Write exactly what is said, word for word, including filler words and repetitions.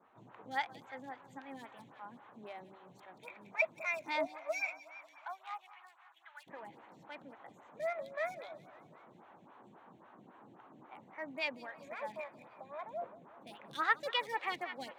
What? It says about something about dance off? Yeah, me instructions. What time eh. is it? Oh yeah, I didn't bring the wiper with. Wiper with us. Mommy, Mommy! Her bib works for her. Thanks. I'll have to get her a pack of wipes.